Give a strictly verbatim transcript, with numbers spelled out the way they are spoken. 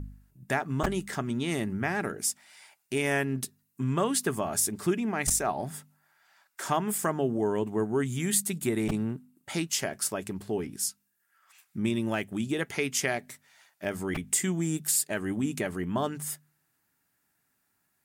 that money coming in matters. And most of us, including myself, come from a world where we're used to getting paychecks like employees, meaning like we get a paycheck every two weeks, every week, every month.